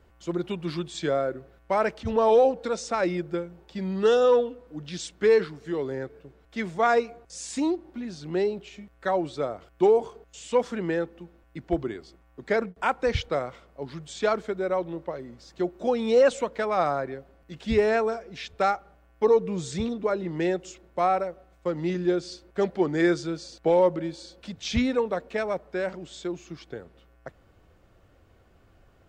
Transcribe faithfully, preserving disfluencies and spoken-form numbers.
sobretudo do judiciário, para que uma outra saída, que não o despejo violento, que vai simplesmente causar dor, sofrimento e pobreza. Eu quero atestar ao Judiciário Federal do meu país que eu conheço aquela área e que ela está produzindo alimentos para famílias camponesas, pobres, que tiram daquela terra o seu sustento.